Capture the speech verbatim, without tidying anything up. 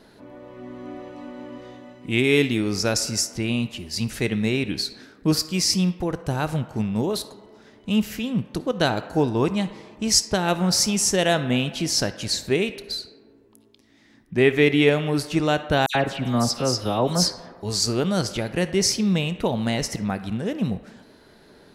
Ele e os assistentes, enfermeiros, os que se importavam conosco, enfim, toda a colônia, estavam sinceramente satisfeitos. Deveríamos dilatar de nossas almas hosanas de agradecimento ao mestre magnânimo,